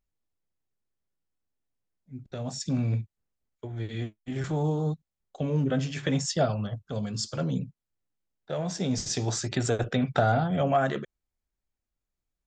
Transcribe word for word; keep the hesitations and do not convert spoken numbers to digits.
Então, assim, eu vejo como um grande diferencial, né? Pelo menos para mim. Então, assim, se você quiser tentar, é uma área